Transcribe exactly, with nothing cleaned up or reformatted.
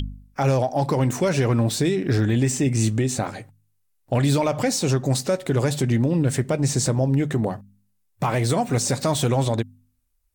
Alors, encore une fois, j'ai renoncé, je l'ai laissé exhiber Sarré. En lisant la presse, je constate que le reste du monde ne fait pas nécessairement mieux que moi. Par exemple, certains se lancent dans des